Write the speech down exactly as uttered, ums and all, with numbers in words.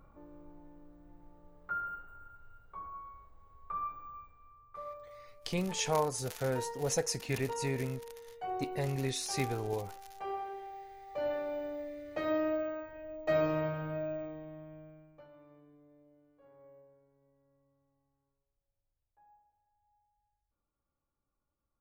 King Charles the First was executed during the English Civil War.